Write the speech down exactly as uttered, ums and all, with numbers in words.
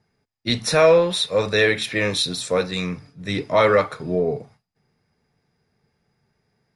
It tells of their experiences fighting the Iraq War.